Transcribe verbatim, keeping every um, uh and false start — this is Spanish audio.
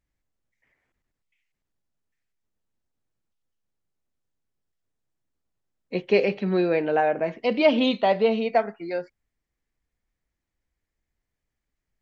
Es que es que es muy bueno, la verdad. Es, es viejita, es viejita porque yo